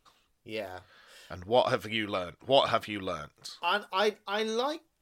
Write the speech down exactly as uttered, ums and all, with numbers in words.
Yeah. And what have you learned? What have you learned? I I, I like